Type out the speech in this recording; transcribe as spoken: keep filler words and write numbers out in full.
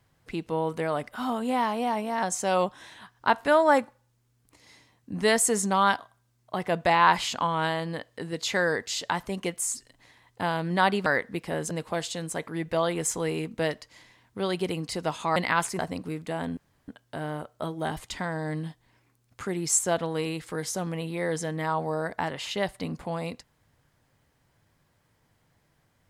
people, they're like, oh yeah, yeah, yeah. So I feel like this is not like a bash on the church. I think it's um, not even art, because in the questions like rebelliously, but really getting to the heart and asking. I think we've done a, a left turn pretty subtly for so many years, and now we're at a shifting point.